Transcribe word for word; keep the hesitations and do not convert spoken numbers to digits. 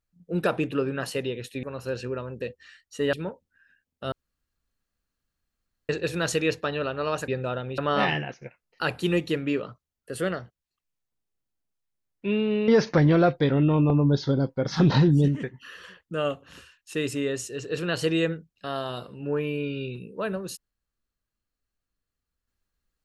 un capítulo de una serie que estoy a conocer seguramente se llama... Uh, es, es una serie española, no la vas viendo ahora mismo. Se llama ah, no, Aquí no hay quien viva. ¿Te suena? Mm, española, pero no, no, no me suena personalmente. No, sí, sí, es, es, es una serie uh, muy... Bueno...